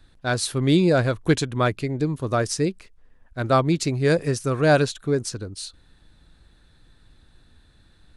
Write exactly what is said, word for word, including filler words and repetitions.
As for me, I have quitted my kingdom for thy sake, and our meeting here is the rarest coincidence.